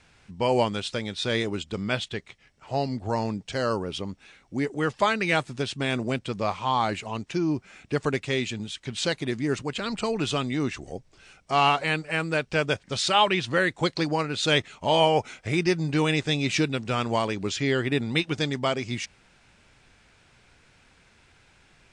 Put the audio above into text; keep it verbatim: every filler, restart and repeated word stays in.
bow on this thing and say it was domestic, homegrown terrorism. We, we're finding out that this man went to the Hajj on two different occasions, consecutive years, which I'm told is unusual, uh, and and that uh, the, the Saudis very quickly wanted to say, oh, he didn't do anything he shouldn't have done while he was here. He didn't meet with anybody he should.